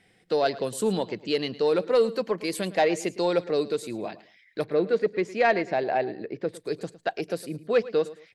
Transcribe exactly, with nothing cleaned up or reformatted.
al consumo que tienen todos los productos, porque eso encarece todos los productos igual. Los productos especiales, al, al, estos, estos, estos impuestos